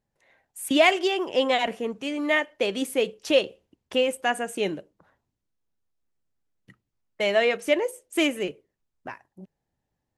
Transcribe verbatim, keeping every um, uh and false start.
Si alguien en Argentina te dice, che, ¿qué estás haciendo? ¿Te doy opciones? Sí, sí. Va.